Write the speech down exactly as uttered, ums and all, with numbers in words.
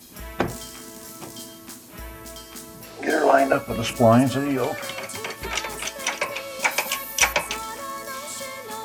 Get her lined up with the splines of the yoke.